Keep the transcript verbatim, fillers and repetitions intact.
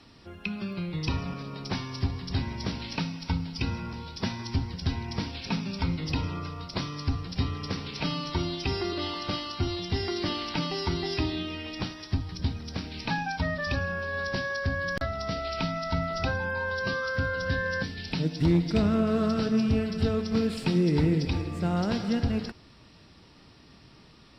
अधिकार ये जब से साजन